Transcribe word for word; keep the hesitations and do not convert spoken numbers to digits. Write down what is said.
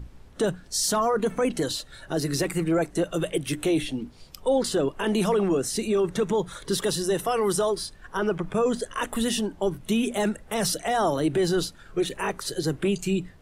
to Sarah de Freitas as Executive Director of Education. Also, Andy Hollingworth, C E O of Tuple, discusses their final results and the proposed acquisition of D M S L, a business which acts as a B T